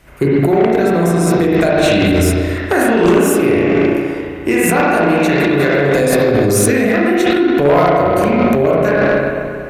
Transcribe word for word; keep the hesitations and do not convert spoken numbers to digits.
foi contra as nossas expectativas. Mas o lance é, exatamente aquilo que acontece com você realmente não importa. O que importa